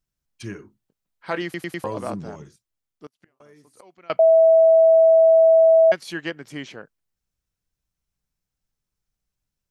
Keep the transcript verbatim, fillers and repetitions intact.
two. How do you feel about that? Boys. Let's be honest. Let's open up. You're getting a t-shirt.